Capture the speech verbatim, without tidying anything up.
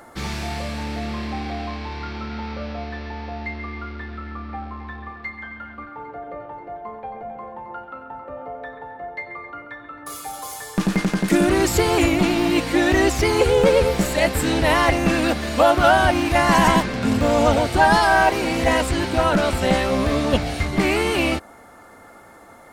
苦しい苦しい切なる想いがもう取り出すこの線